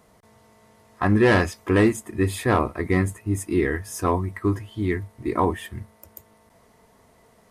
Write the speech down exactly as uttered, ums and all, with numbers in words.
Andreas placed the shell against his ear so he could hear the ocean.